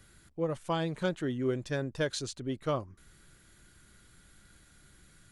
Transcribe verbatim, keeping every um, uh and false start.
What a fine country you intend Texas to become.